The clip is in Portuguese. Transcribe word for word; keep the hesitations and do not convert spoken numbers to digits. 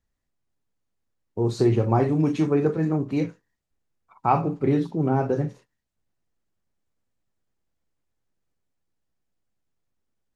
Ou seja, mais um motivo ainda para ele não ter rabo preso com nada, né?